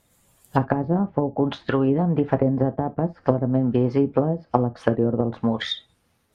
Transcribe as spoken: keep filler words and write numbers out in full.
La casa fou construïda amb diferents etapes clarament visibles a l'exterior dels murs.